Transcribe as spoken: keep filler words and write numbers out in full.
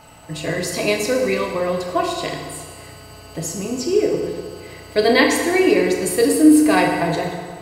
Ensures to answer real-world questions. This means you. For the next three years, the Citizens Guide Project